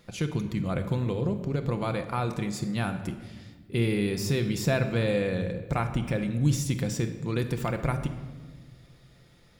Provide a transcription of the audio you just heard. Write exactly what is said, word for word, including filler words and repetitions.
Cioè continuare con loro oppure provare altri insegnanti, e se vi serve pratica linguistica, se volete fare pratica